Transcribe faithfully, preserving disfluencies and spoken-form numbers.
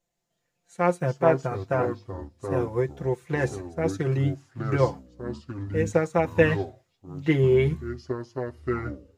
Ça, c'est pas dental, c'est rétroflexe. Ça se lit do. Et ça, ça fait D.